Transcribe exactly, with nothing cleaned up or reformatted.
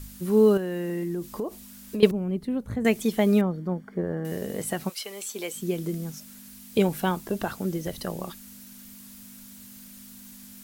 Vos, heu, locaux. Mais bon, on est toujours très actifs à Nyons, donc heu, ça fonctionne aussi la cigale de Nyons et on fait un peu par contre des after work.